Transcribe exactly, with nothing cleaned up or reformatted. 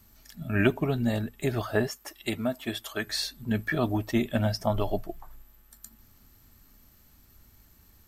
Le colonel Everest et Mathieu Strux ne purent goûter un instant de repos.